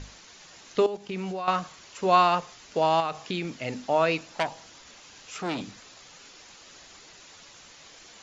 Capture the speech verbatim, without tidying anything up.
Toh Kim Hwa, Chua Phua Kim, and Ooi Kok Chuen.